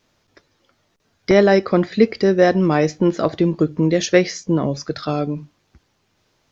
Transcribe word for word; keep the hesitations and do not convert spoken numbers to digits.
Derlei Konflikte werden meistens auf dem Rücken der Schwächsten ausgetragen.